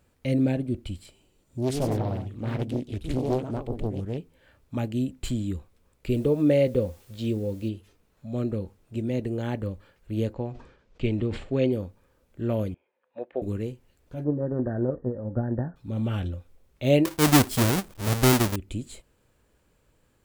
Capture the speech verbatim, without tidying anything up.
en mar jotich nyiso lony margi e tije mopogore magitiyo kendo medo jiwogi mondo gimed ng'ado rieko kendo fwenyo lony mopogore ka gimedo ndalo e oganda mamalo. En odiochieng' ma bende jotich